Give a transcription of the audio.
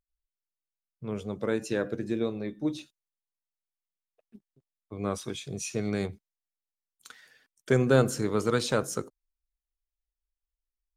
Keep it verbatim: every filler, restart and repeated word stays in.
Нужно пройти определенный путь. У нас очень сильные тенденции возвращаться к